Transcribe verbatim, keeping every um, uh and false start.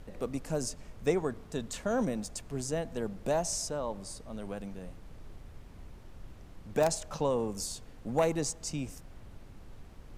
but because they were determined to present their best selves on their wedding day. Best clothes, whitest teeth,